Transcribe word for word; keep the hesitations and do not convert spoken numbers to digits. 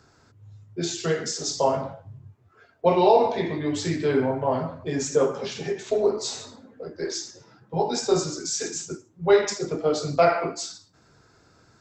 This straightens the spine. What a lot of people you'll see do online is they'll push the hip forwards like this. But what this does is it sits the weight of the person backwards.